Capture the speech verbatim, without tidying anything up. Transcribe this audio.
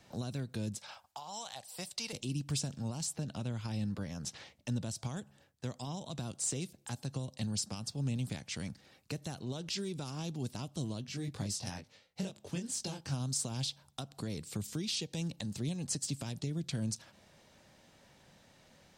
leather goods, all at fifty to eighty percent less than other high-end brands. And the best part? They're all about safe, ethical, and responsible manufacturing. Get that luxury vibe without the luxury price tag. Hit up quince.com slash upgrade for free shipping and three sixty-five day returns.